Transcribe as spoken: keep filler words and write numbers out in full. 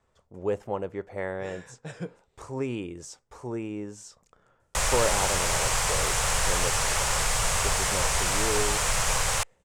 with one of your parents. Please, please, for Adam and Alex' sake, turn this off. This is not for you.